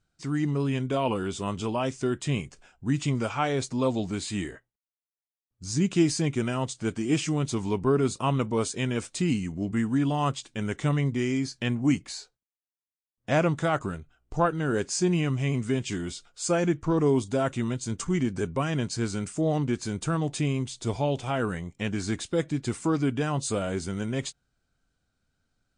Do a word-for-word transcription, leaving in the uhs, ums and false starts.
three million dollars on July thirteenth, reaching the highest level this year. Z K Sync announced that the issuance of Liberta's Omnibus N F T will be relaunched in the coming days and weeks. Adam Cochran, partner at Cinium Hain Ventures, cited Proto's documents and tweeted that Binance has informed its internal teams to halt hiring and is expected to further downsize in the next